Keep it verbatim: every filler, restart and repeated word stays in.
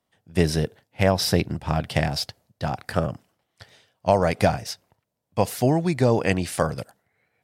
visit hail satan podcast dot com. All right, guys, before we go any further,